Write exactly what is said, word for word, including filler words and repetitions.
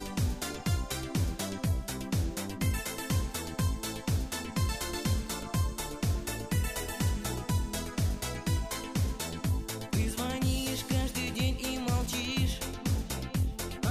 Ты звонишь каждый день и молчишь.